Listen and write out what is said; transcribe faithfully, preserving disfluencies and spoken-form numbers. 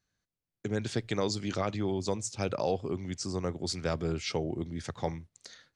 im Endeffekt genauso wie Radio sonst halt auch irgendwie zu so einer großen Werbeshow irgendwie verkommen.